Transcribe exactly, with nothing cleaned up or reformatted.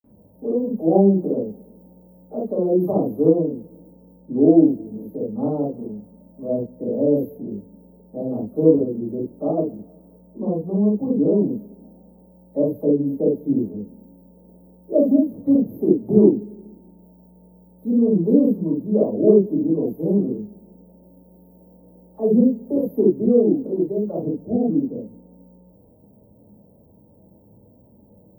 foram contra aquela invasão que houve no Senado, no S T F, é, na Câmara dos Deputados. Nós não apoiamos essa iniciativa. E a gente percebeu que no mesmo dia oito de novembro, a gente percebeu o presidente da República